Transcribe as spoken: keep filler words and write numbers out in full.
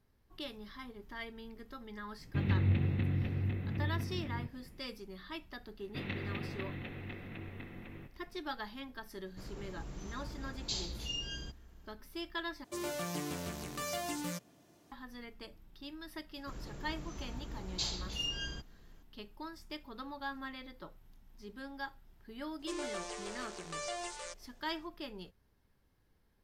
OK に入るタイミングと見直し方。新しいライフステージに入った時に見直しを。立場が変化する節目が見直しの時期です。学生から社外れて勤務先の社会保険に加入します。結婚して子供が生まれると自分が扶養義務を担うため社会保険に